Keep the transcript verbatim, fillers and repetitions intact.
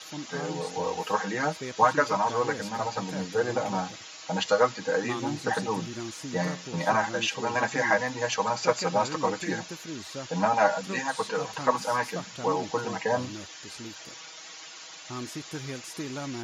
وتروح ليها وهكذا. انا عاوز اقول لك ان انا مثلا بالنسبه لي لا انا انا اشتغلت تقريبا في حدود يعني انا الشغلانه اللي انا فيها حاليا دي هي الشغلانه السادسه اللي انا استقريت فيها، ان انا قبليها كنت رحت خمس اماكن وكل مكان